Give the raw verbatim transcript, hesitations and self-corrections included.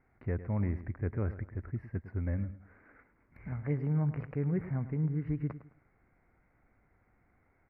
qui attend les spectateurs et spectatrices cette semaine? Alors, résumé en quelques mots, c'est un peu une difficulté.